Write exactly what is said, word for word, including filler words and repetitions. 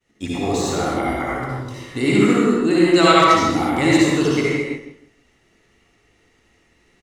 移行するでインフルエンザワクチンが原則として